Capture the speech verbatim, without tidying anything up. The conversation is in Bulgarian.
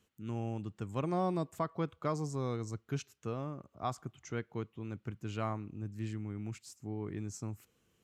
Но да те върна на това, което каза за, за къщата. Аз като човек, който не притежавам недвижимо имущество и не съм в